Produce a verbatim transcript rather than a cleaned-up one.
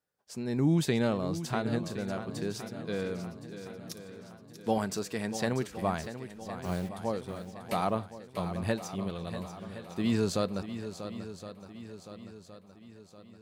sådan en uge senere, eller så tager han hen til den her protest, øh, hvor han så skal have en sandwich på vejen, og han tror jeg så, han starter om en halv time eller noget. Det viser sig sådan, at